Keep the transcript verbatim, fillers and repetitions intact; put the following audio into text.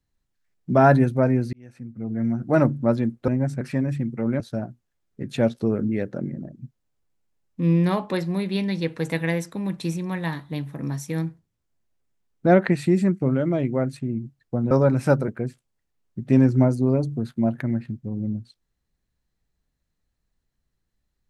Varios, varios días sin problemas. Bueno, más bien, tengas acciones sin problemas a echar todo el día también ahí. No, pues muy bien, oye, pues te agradezco muchísimo la, la información. Claro que sí, sin problema. Igual si cuando todas las atracas y tienes más dudas, pues márcame sin problemas.